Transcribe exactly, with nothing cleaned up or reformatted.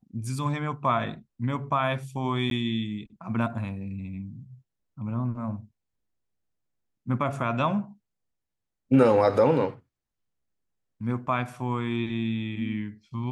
Desonrei meu pai. Meu pai foi. Abra... é, Abraão, não. Meu pai foi Adão? Não, Adão não. Meu pai foi.